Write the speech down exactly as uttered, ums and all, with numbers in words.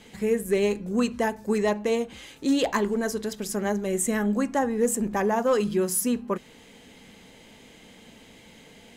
de Güita, cuídate, y algunas otras personas me decían, Güita, ¿vives en tal lado? Y yo sí, porque